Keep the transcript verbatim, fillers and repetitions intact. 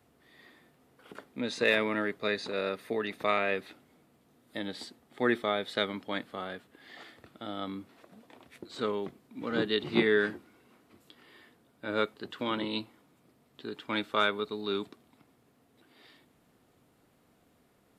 I'm going to say I want to replace a forty-five and a forty-five seven point five. Um, so what I did here, I hooked the twenty to the twenty-five with a loop,